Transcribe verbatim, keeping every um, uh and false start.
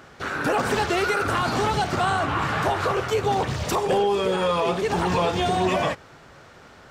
베럭스가 네 개를 다 돌아갔지만 벙커를 끼고 정면을 아직도 몰라 아직도 몰라